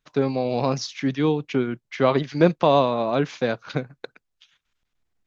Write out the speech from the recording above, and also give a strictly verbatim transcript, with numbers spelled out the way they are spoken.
Exactement, un studio, tu, tu arrives même pas à le faire.